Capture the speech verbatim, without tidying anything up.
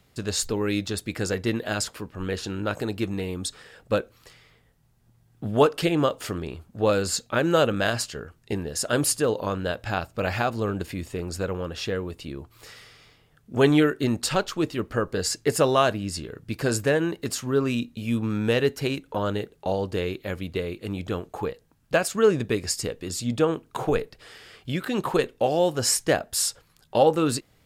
to this story just because I didn't ask for permission. I'm not going to give names, but what came up for me was I'm not a master in this. I'm still on that path, but I have learned a few things that I want to share with you. When you're in touch with your purpose, it's a lot easier because then it's really you meditate on it all day, every day, and you don't quit. That's really the biggest tip is you don't quit. You can quit all the steps, all those